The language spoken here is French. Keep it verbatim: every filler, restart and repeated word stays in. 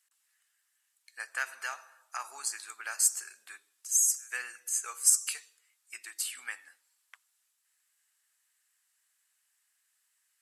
La Tavda arrose les oblasts de Sverdlovsk et de Tioumen.